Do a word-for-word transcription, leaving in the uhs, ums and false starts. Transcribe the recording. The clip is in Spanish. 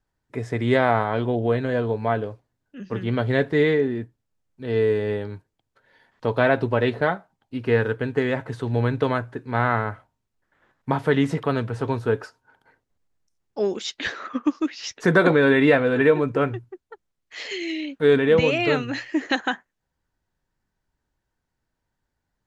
que sería algo bueno y algo malo. Porque Ujú. imagínate eh, tocar a tu pareja y que de repente veas que su momento más, te- más, más feliz es cuando empezó con su ex. Ush. Ush. Siento que me dolería, me dolería un montón. Me dolería un Damn. montón.